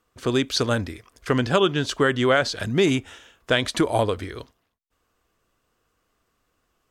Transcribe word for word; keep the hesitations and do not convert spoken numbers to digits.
Philippe Selendi. From Intelligence Squared U S and me, thanks to all of you.